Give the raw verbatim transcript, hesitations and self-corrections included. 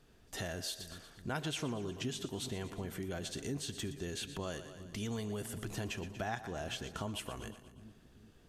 test, not just from a logistical standpoint for you guys to institute this, but dealing with the potential backlash that comes from it.